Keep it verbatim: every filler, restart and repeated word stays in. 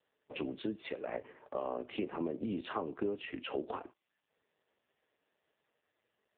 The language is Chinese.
组织起来，呃，替他们译唱歌曲筹款。